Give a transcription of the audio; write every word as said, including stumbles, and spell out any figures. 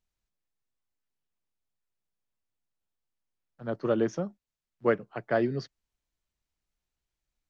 La naturaleza. Bueno, acá hay unos,